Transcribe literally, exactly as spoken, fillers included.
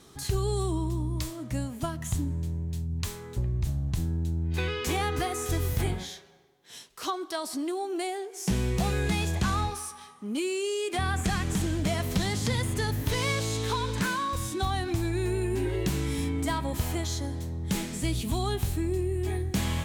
Gewachsen. Der beste Fisch kommt aus Numils und nicht aus Niedersachsen. Der frischeste Fisch kommt aus Neumühl, da wo Fische sich wohlfühlen.